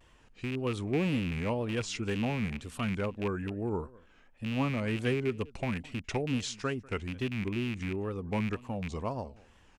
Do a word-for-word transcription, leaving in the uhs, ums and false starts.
He was worrying me all yesterday morning to find out where you were, and when I evaded the point, he told me straight that he didn't believe you were the Bundercombes at all.